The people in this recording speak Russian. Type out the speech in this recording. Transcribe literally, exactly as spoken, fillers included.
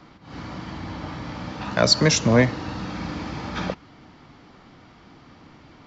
А смешной.